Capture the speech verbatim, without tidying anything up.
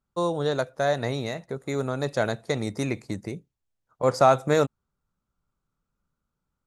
तो मुझे लगता है नहीं है, क्योंकि उन्होंने चाणक्य नीति लिखी थी और साथ में